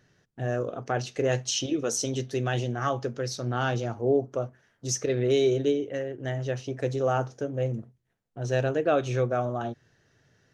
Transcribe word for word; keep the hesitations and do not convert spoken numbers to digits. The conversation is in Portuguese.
é, a parte criativa, assim, de tu imaginar o teu personagem, a roupa, de escrever ele, é, né, já fica de lado também, né? Mas era legal de jogar online.